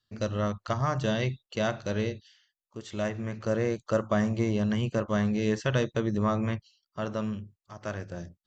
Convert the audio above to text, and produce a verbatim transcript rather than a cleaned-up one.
कर रहा, कहाँ जाए, क्या करे, कुछ लाइफ में करे, कर पाएंगे या नहीं कर पाएंगे, ऐसा टाइप का भी दिमाग में हरदम आता रहता है।